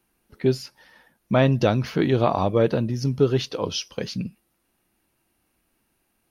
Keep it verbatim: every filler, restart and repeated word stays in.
Höpkes meinen Dank für ihre Arbeit an diesem Bericht aussprechen.